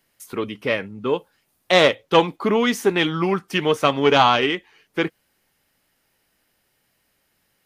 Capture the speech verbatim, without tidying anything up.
di Kendo è Tom Cruise nell'ultimo Samurai, perché